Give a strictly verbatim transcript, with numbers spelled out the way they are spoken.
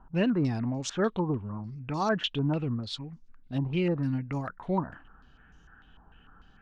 Then the animal circled the room, dodged another missile, and hid in a dark corner.